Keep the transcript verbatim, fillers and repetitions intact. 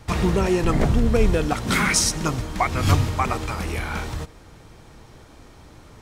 Patunayan ang tunay na lakas ng pananampalataya.